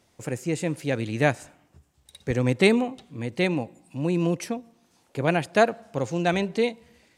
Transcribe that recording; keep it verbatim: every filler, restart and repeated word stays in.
ofreciesen fiabilidad, pero me temo, me temo muy mucho que van a estar profundamente